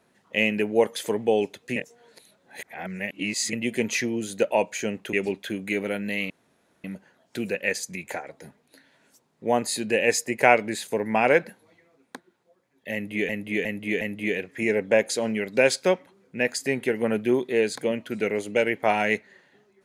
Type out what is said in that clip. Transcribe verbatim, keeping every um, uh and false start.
and it works for both people. And you can choose the option to be able to give it a name to the S D card. Once the S D card is formatted and you and you and you and you appear back on your desktop, next thing you're going to do is go into the Raspberry Pi